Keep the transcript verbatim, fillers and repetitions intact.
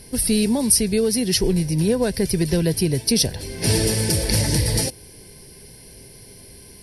في منصب وزير شؤون الدينية وكاتب الدولة للتجارة.